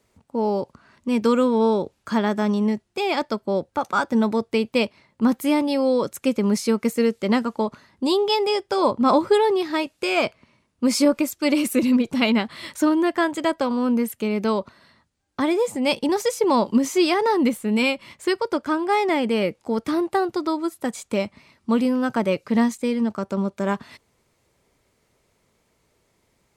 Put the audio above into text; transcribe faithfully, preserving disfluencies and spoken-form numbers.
こうね泥を体に塗って、あとこうパパって登っていて松ヤニをつけて虫除けするって、なんかこう人間で言うと、まあ、お風呂に入って虫除けスプレーするみたいな、そんな感じだと思うんですけれど、あれですね、イノシシも虫嫌なんですね。そういうことを考えないでこう淡々と動物たちって森の中で暮らしているのかと思ったら、